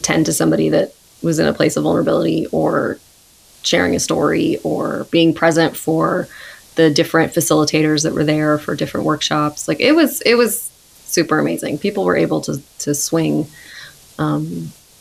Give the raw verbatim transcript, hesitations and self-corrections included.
tend to somebody that was in a place of vulnerability or sharing a story or being present for the different facilitators that were there for different workshops. Like it was, it was super amazing. People were able to, to swing, um,